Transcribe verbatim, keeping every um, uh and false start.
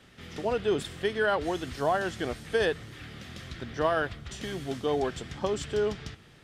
What I want to do is figure out where the dryer is going to fit. The dryer tube will go where it's supposed to.